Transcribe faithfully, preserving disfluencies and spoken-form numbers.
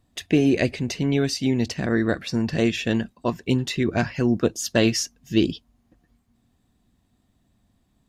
to be a continuous unitary representation of into a Hilbert space "V".